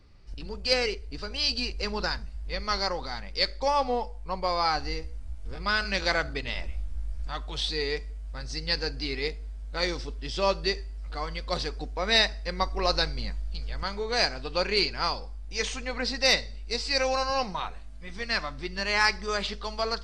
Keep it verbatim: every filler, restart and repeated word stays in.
i muglieri, i famigli e i mutanni, e magari cane. E come non bavate, vi mandano i carabinieri. A così mi ha insegnato a dire che io ho fatto i soldi, che ogni cosa è colpa mia e maculata mia. Minchia, manco che era, Totorrina, oh. Io sogno presidente, e se era uno normale, mi finiva a vendere aglio e a circonvallazione.